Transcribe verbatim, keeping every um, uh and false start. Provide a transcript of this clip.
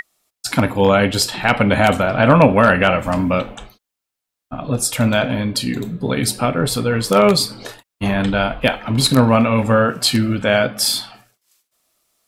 It's kind of cool. I just happen to have that. I don't know where I got it from, but uh, let's turn that into blaze powder. So there's those. And uh, yeah, I'm just going to run over to that